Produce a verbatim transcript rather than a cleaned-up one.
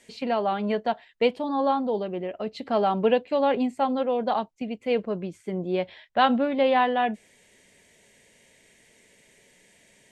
yeşil alan ya da beton alan da olabilir, açık alan bırakıyorlar insanlar orada aktivite yapabilsin diye. Ben böyle yerlerde